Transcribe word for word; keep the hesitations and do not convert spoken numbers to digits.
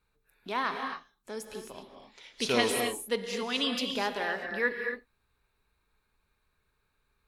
Yeah, those people. Because so, the joining together, you're